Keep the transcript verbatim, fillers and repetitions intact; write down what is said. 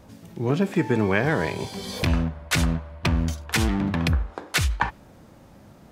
What have you been wearing?